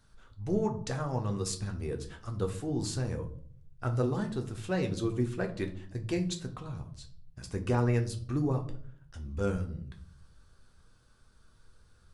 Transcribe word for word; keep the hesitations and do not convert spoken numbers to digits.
bore down on the Spaniards under full sail, and the light of the flames was reflected against the clouds as the galleons blew up and burned.